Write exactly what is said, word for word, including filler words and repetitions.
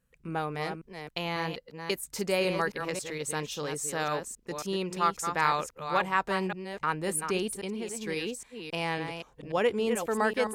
moment, and it's today in market history, essentially. So the team talks about what happened on this date in history and what it means for markets